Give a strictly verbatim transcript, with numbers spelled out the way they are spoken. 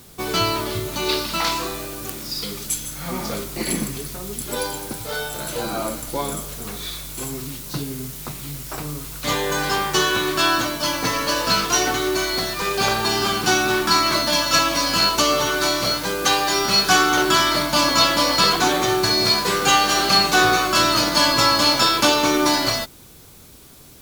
光